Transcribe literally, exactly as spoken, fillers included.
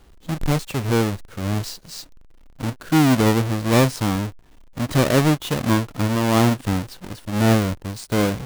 He pestered her with caresses, and cooed over his love song until every chipmunk on the line fence was familiar with his story.